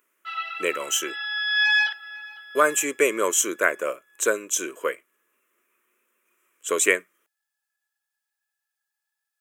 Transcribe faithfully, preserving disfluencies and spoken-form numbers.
内容是湾区被谬世代的真智慧。首先，